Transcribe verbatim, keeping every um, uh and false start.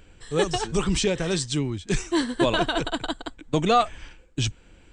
درك مشات علاش تزوج فوالا دونك لا